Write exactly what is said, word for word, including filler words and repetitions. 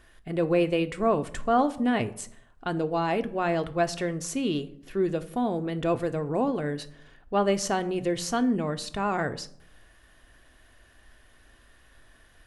And away they drove twelve nights on the wide, wild western sea, through the foam and over the rollers, while they saw neither sun nor stars.